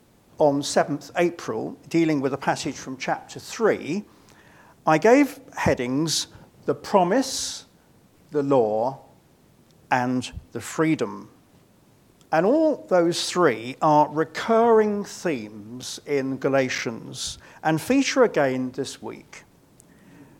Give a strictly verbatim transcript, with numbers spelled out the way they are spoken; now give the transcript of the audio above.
on seventh April, dealing with a passage from chapter three, I gave headings, the promise, the law, and the freedom. And all those three are recurring themes in Galatians and feature again this week.